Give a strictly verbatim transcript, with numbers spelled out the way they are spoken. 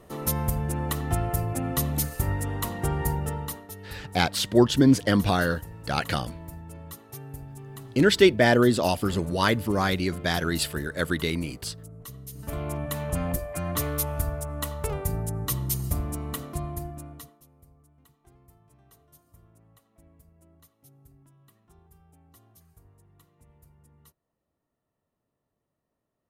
at sportsmans empire dot com. Interstate Batteries offers a wide variety of batteries for your everyday needs.